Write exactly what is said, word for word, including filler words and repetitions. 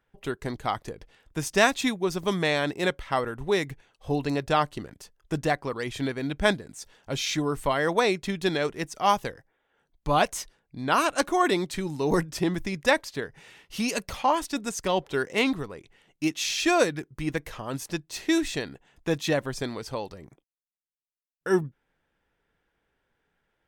concocted. The statue was of a man in a powdered wig holding a document, the Declaration of Independence, a surefire way to denote its author. But not according to Lord Timothy Dexter. He accosted the sculptor angrily. It should be the Constitution that Jefferson was holding. Er,